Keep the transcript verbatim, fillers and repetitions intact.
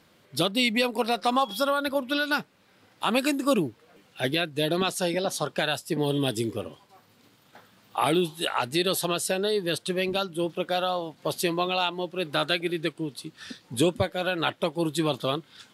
जदि ईवीएम करता तुम अफिसर मैंने करुले ना आम केमती करूँ आज्ञा देढ़ मास होगा सरकार आसी मोहन माझी आलू आज समस्या नहीं वेस्ट बेंगल जो प्रकार पश्चिम बंगाल आम उपर दादागिरी देखा जो प्रकार नाटक करुच्ची बर्तमान